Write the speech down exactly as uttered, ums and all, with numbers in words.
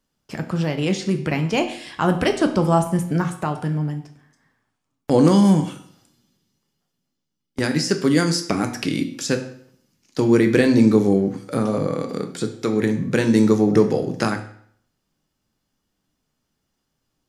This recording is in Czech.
akože riešili v brande, ale prečo to vlastne nastal ten moment? Ono, já když se podívám zpátky před tou rebrandingovou, uh, před tou rebrandingovou dobou, tak